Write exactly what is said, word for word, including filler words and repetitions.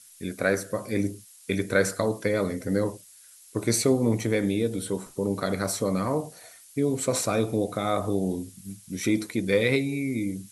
Ele traz, pa- ele, ele traz cautela, entendeu? Porque se eu não tiver medo, se eu for um cara irracional, eu só saio com o carro do jeito que der e